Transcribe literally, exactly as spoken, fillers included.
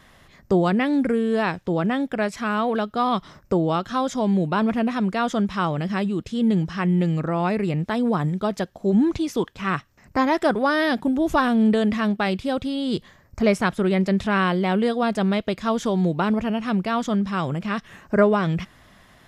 ตั๋วนั่งเรือตั๋วนั่งกระเช้าแล้วก็ตั๋วเข้าชมหมู่บ้านวัฒนธรรมเก้าชนเผ่านะคะอยู่ที่ หนึ่งพันหนึ่งร้อย เหรียญไต้หวันก็จะคุ้มที่สุดค่ะแต่ถ้าเกิดว่าคุณผู้ฟังเดินทางไปเที่ยวที่ทะเลสาบสุริยันจันทราแล้วเลือกว่าจะไม่ไปเข้าชมหมู่บ้านวัฒนธรรมเก้าชนเผ่านะคะระหว่าง